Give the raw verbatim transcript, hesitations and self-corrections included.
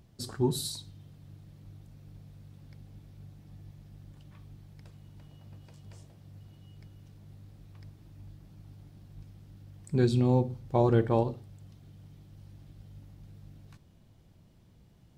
screws. There's no power at all.